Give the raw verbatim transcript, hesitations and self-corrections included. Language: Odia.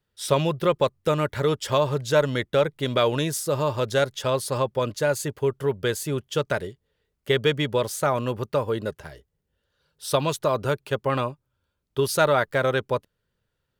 ସମୁଦ୍ର ପତ୍ତନଠାରୁ ଛଅ ହଜାର ମିଟର କିମ୍ବା ଉଣେଇଶ ଶହ ହଜାର ଛଅଶହ ପଞ୍ଚାଶି ଫୁଟ୍‌ରୁ ବେଶି ଉଚ୍ଚତାରେ କେବେ ବି ବର୍ଷା ଅନୁଭୂତ ହୋଇନଥାଏ । ସମସ୍ତ ଅଧକ୍ଷେପଣ ତୁଷାର ଆକାରରେ ପ